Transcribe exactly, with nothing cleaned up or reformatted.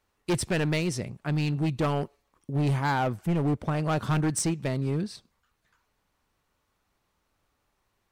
it's been amazing. I mean, we don't, we have, you know, we're playing like one hundred seat venues.